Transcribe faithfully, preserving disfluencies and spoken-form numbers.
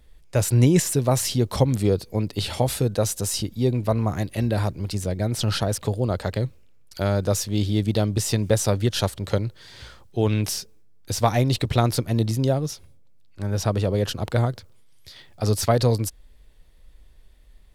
Das nächste, was hier kommen wird, und ich hoffe, dass das hier irgendwann mal ein Ende hat mit dieser ganzen scheiß Corona-Kacke, äh, dass wir hier wieder ein bisschen besser wirtschaften können. Und es war eigentlich geplant zum Ende diesen Jahres. Das habe ich aber jetzt schon abgehakt. Also zweitausend